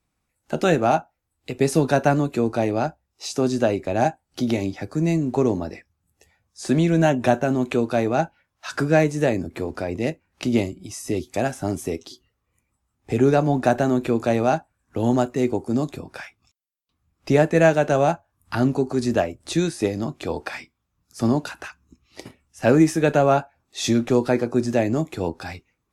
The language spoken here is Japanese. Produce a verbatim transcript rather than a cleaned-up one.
例えば、エペソ型の教会は、使徒時代から紀元ひゃくねん頃まで、スミルナ型の教会は、迫害時代の教会で、紀元いっ世紀からさん世紀、ペルガモ型の教会は、ローマ帝国の教会、ティアテラ型は、暗黒時代中世の教会、その方、サウディス型は、宗教改革時代の教会、